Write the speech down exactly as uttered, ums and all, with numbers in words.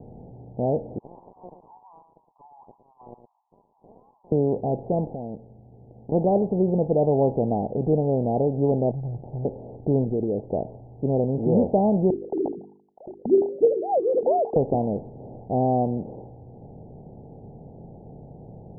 right? To, at some point, regardless of even if it ever worked or not, it didn't really matter. You were never doing video stuff. You know what I mean? So yeah. You found your on this. Um,